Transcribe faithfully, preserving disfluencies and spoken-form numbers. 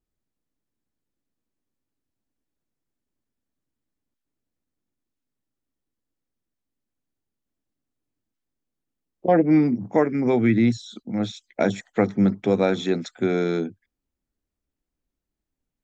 Recordo-me recordo-me de ouvir isso, mas acho que praticamente toda a gente que,